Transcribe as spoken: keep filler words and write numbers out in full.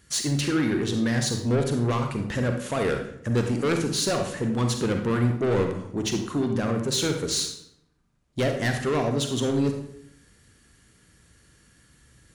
Its interior is a mass of molten rock and pent-up fire, and that the Earth itself had once been a burning orb which had cooled down at the surface. Yet, after all, this was only a